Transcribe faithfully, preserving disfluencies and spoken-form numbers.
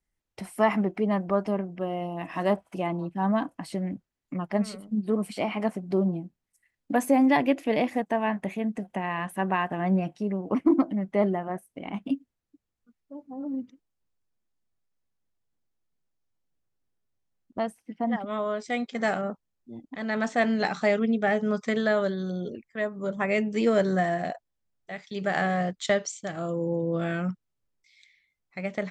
تفاح ببينات باتر بحاجات يعني فاهمة، عشان ما كانش فيه مم. نزول، مفيش اي حاجة في الدنيا. بس يعني لا، جيت في الاخر طبعا تخنت بتاع سبعة تمانية كيلو نوتيلا بس يعني. بس فانت. لا، ما هو عشان كده اه انا مثلا لا، خيروني بقى النوتيلا والكريب والحاجات دي، ولا اخلي بقى تشيبس او حاجات